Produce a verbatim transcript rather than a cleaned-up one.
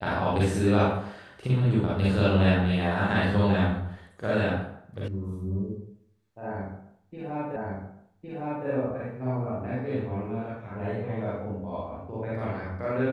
อยากออกไปซื้อแบบที่มันอยู่แบบในเครือโรงแรมเนี้ยอาหารโรงแรมก็เลยไปอืมแต่ที่ภาพจะที่ภาพจะแบบไปเราแบบแลกเปลี่ยนความรู้และราคาได้ยังไงแบบผมขอตัวไปก่อนนะครับก็เริ่ม